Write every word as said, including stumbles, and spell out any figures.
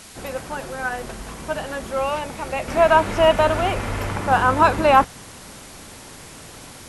Be the point where I put it in a drawer and come back to it after about a week. But um, hopefully I